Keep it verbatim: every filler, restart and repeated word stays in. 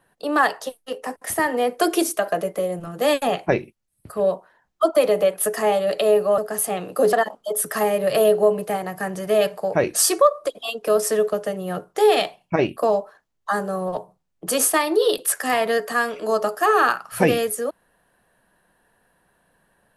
今、けたくさんネット記事とか出てるので、はい。こう、ホテルで使える英語とか専、ごじらで使える英語みたいな感じで、こう、はい。絞って勉強することによって、はい。こう、あの、実際に使える単語とかフはい。レーズを